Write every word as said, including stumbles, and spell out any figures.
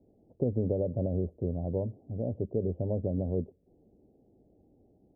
Kezdjünk bele ebben a nehéz témában. Az első kérdésem az lenne, hogy